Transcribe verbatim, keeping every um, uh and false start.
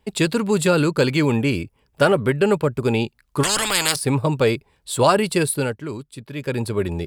చతుర్భుజాలు కలిగి ఉండి, తన బిడ్డను పట్టుకుని క్రూరమైన సింహంపై స్వారీ చేస్తున్నట్లు చిత్రీకరించబడింది.